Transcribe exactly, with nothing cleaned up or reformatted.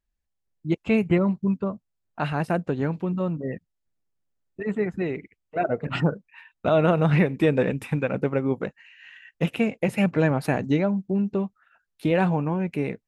Y es que llega un punto, ajá, exacto, llega un punto donde, sí, sí, sí, claro, claro. No, no, no, yo entiendo, yo entiendo, no te preocupes. Es que ese es el problema, o sea, llega un punto, quieras o no, de que